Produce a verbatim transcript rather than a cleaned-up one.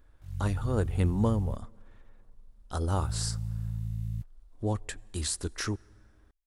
I heard him murmur, "Alas, what is the truth?"